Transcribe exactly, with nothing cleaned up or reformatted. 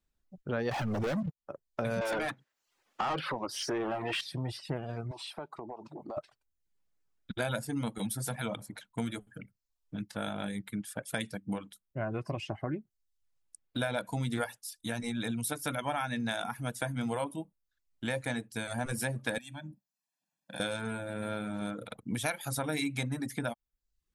ريح المدام. اكيد آه سمعت. عارفه، بس يعني مش مش مش فاكره برضه، لا. لا لا، فيلم مسلسل حلو على فكره، كوميدي وحلو. انت يمكن فا- فايتك برضه. يعني ده ترشحه لي؟ لا لا، كوميدي بحت. يعني ال- المسلسل عباره عن ان احمد فهمي مراته، اللي هي كانت هنا الزاهد تقريبا. آه مش عارف حصل لها ايه، اتجننت كده